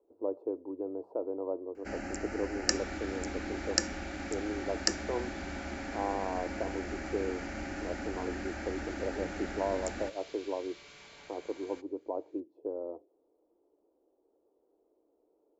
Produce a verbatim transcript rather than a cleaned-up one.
v lete budeme sa venovať možno takýmto drobným vylepšeniam, takýmto jemným začiatkom a tam už by ste vlastne mali vidieť celý ten prehľad tých zľav, aké, aké zľavy, ako dlho bude platiť